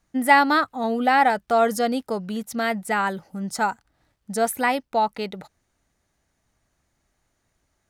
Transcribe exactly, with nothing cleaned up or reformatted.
पन्जामा औँला र तर्जनीको बिचमा जाल हुन्छ, जसलाई पकेट भनिन्छ।